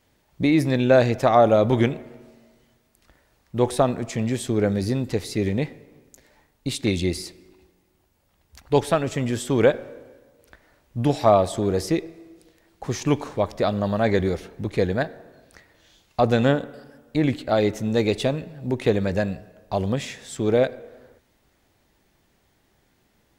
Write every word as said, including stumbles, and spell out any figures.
Biiznillahü Teala bugün doksan üçüncü suremizin tefsirini işleyeceğiz. doksan üçüncü sure Duha suresi, kuşluk vakti anlamına geliyor bu kelime. Adını ilk ayetinde geçen bu kelimeden almış. Sure